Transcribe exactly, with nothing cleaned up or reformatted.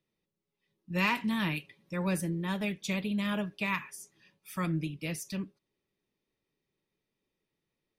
That night there was another jetting out of gas from the distant